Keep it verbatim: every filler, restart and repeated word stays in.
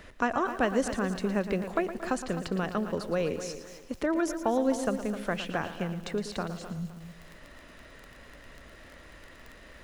I ought by this time to have been quite accustomed to my uncle's ways, yet there was always something fresh about him to astonish me.